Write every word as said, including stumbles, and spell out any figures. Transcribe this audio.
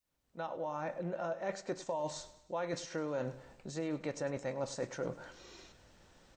not y. And, uh, x gets false, y gets true, and z gets anything. Let's say true.